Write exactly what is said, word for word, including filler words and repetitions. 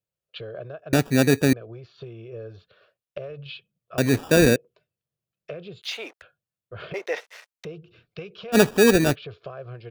Sure, and, that, and that's the other thing that we see is Edge. I just say it. Edge is cheap, right? They they, they can't afford an extra five hundred